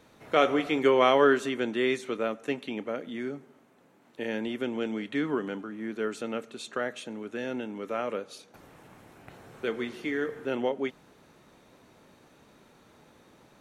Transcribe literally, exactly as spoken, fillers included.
God, we can go hours, even days, without thinking about you. And even when we do remember you, there's enough distraction within and without us that we hear then what we